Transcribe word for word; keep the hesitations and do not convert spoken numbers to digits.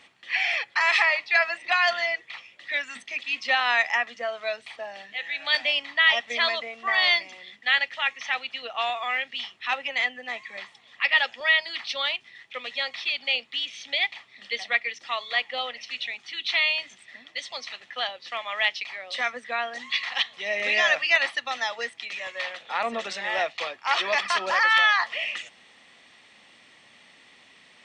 Alright, Travis Garland, Cruz's Cookie Jar, Abby De La Rosa. Every Monday night, Every tell Monday a friend. Night, Nine o'clock, that's how we do it, all R and B. How are we gonna end the night, Chris? I got a brand new joint from a young kid named B. Smith. Okay. This record is called Let Go, and it's featuring Two Chainz. This one's for the clubs, for all my ratchet girls. Travis Garland. yeah, yeah, we yeah. Gotta, we gotta sip on that whiskey together. I don't know if there's any left, but you're welcome to whatever's left.